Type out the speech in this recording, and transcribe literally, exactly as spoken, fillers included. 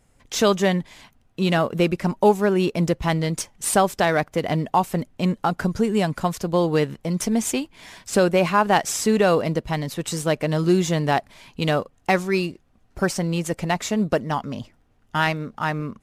Children, you know, they become overly independent, self-directed, and often in, uh, completely uncomfortable with intimacy. So they have that pseudo-independence, which is like an illusion that, you know, every person needs a connection, but not me. I'm I'm